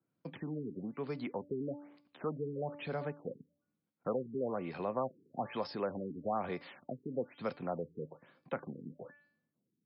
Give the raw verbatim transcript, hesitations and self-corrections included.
Přijde k výpovědi o tom, co dělala včera večer. Rozbila jí hlava a šla si lehnout záhy asi ve čtvrt na deset. Tak nejde.